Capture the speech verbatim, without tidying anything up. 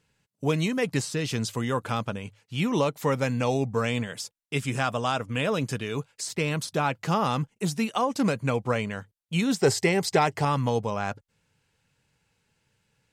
When you make decisions for your company, you look for the no-brainers. If you have a lot of mailing to do, Stamps dot com is the ultimate no-brainer. Use the Stamps dot com mobile app.